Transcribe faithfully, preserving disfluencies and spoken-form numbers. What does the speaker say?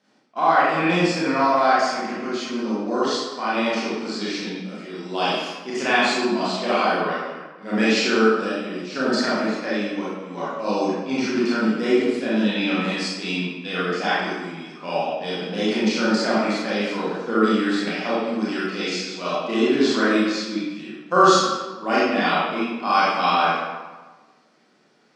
All right, in an instant, an auto accident can put you in the worst financial position of your life. It's an absolute must. Get a higher rate. You're going to make sure that your insurance companies pay you what you are owed. Injury attorney David Feminini on his team, they are exactly who you need to call. They have been making insurance companies pay for over thirty years. They're going to help you with your case as well. David is ready to speak to you. Person, right now, eight five five